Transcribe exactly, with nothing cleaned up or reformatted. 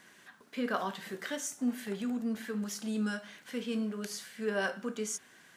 Pilgerorte für Christen, für Juden, für Muslime, für Hindus, für Buddhisten.